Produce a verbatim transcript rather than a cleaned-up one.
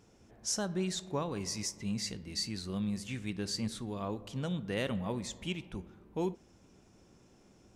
Sabeis qual a existência desses homens de vida sensual que não deram ao espírito ou